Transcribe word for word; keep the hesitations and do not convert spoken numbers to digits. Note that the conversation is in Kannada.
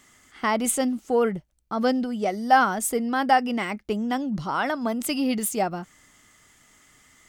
ಹ್ಯಾರಿಸನ್ ಫೋರ್ಡ್ ಅವಂದು ಎಲ್ಲಾ ಸಿನ್ಮಾದಾಗಿನ್ ಆಕ್ಟಿಂಗ್ ನಂಗ್ ಭಾಳ ಮನ್ಸಿಗಿ ಹಿಡಸ್ಯಾವ.